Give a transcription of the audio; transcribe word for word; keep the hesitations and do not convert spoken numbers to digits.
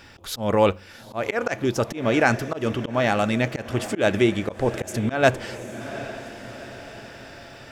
Ról. Ha érdeklődsz a téma iránt, nagyon tudom ajánlani neked, hogy füleld végig a podcastünk mellett.